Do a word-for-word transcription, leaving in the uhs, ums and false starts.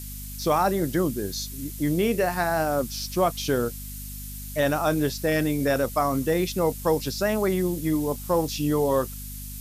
So how do you do this? You need to have structure and understanding that a foundational approach, the same way you, you approach your